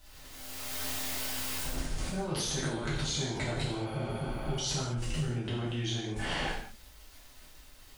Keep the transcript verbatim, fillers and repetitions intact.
Now let's take a look at the same calculator. This time we're going to do it using